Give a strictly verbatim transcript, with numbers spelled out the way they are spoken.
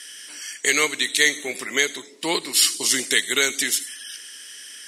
em nome de quem cumprimento todos os integrantes